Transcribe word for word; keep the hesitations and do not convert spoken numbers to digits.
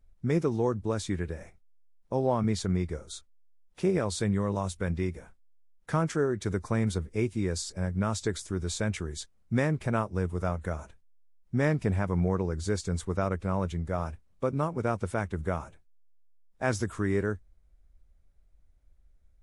May the Lord bless you today. Hola mis amigos. Que el Señor los bendiga. Contrary to the claims of atheists and agnostics through the centuries, man cannot live without God. Man can have a mortal existence without acknowledging God, but not without the fact of God as the Creator,